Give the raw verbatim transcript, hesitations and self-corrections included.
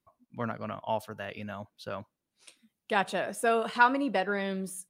we're not going to offer that, you know, so. Gotcha. So how many bedrooms